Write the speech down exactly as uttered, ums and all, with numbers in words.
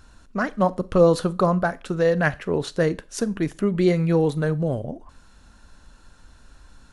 Might not the pearls have gone back to their natural state simply through being yours no more?